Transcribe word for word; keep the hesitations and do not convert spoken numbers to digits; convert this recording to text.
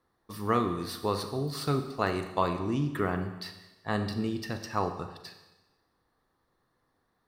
Rose was also played by Lee Grant and Nita Talbot.